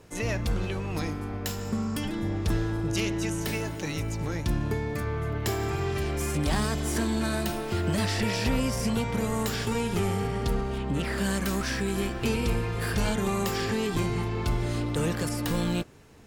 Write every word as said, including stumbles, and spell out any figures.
Землю мы, дети света и тьмы. Снятся нам наши жизни прошлые, нехорошие и хорошие. Только вспомни.